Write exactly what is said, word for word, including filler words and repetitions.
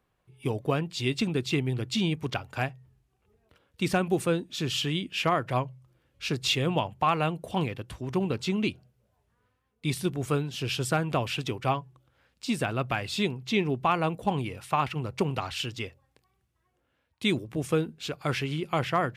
有关洁净的诫命的进一步展开。第三部分是十一、十二章，是前往巴兰旷野的途中的经历。第四部分是十三到十九章，记载了百姓进入巴兰旷野发生的重大事件。第五部分是二十一、二十二